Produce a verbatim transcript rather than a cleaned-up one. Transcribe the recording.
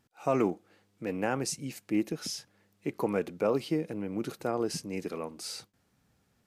Hallo, mijn naam is Yves Peters, ik kom uit België en mijn moedertaal is Nederlands.